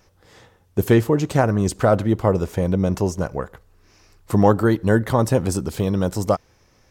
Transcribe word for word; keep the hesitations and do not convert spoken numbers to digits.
The FaeForge Academy is proud to be a part of the Fandomentals Network. For more great nerd content, visit the fandomentals dot com.